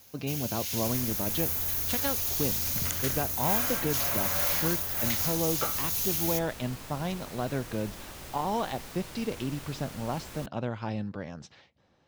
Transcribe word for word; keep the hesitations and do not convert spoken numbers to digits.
game without blowing your budget? Check out Quinn. They've got all the good stuff, shirts and polos, activewear, and fine leather goods, all at fifty to eighty percent less than other high-end brands.